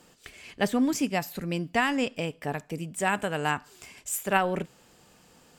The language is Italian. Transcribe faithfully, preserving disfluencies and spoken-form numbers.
La sua musica strumentale è caratterizzata dalla straordinaria